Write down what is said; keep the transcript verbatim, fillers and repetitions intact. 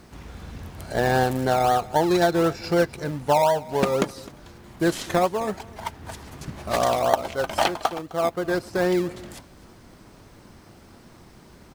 And uh, only other trick involved was this cover uh, that sits on top of this thing.